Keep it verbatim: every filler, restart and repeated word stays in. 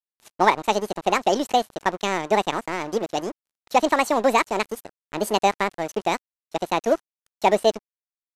Bon voilà, donc ça j'ai dit c'est ton fait d'armes, tu as illustré ces trois bouquins de référence, hein, Bible tu as dit. Tu as fait une formation aux Beaux-Arts, tu es un artiste, un dessinateur, peintre, sculpteur, tu as fait ça à Tours, tu as bossé tout